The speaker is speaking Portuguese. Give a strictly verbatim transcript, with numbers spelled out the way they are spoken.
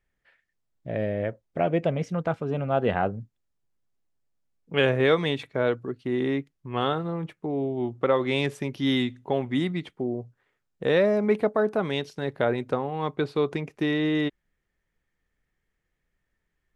É, para ver também se não tá fazendo nada errado. É, realmente, cara, porque, mano, tipo, pra alguém assim que convive, tipo, é meio que apartamentos, né, cara? Então a pessoa tem que ter